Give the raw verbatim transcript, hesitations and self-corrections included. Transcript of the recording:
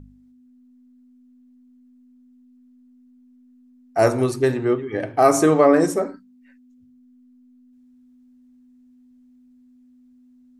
As músicas de meu pé. Alceu Valença?